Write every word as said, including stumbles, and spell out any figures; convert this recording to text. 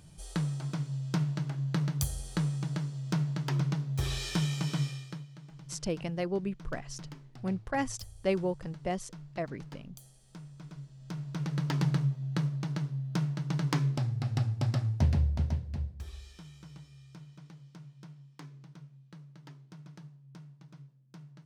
Taken, they will be pressed. When pressed, they will confess everything.